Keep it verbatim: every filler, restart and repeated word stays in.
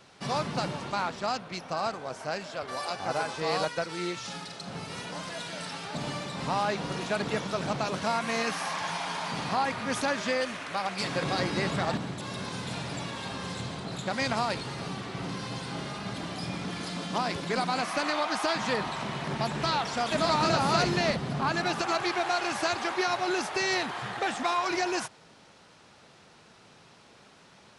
كونتاكت مع جاد بيطار وسجل واخذ رجل للدرويش. هايك بده يجرب ياخذ الخطأ الخامس. هايك بسجل ما عم يقدر بقى يدافع كمان. هايك هايك بيلعب على السله وبسجل ثمانية عشر نقطة على السله. علي مستر لبيب بمرر سيرجيو بيعمل الستيل. مش معقول يلي